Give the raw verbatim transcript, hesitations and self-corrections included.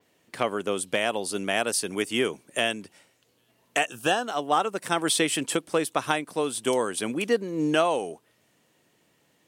cover those battles in Madison with you. And then a lot of the conversation took place behind closed doors, and we didn't know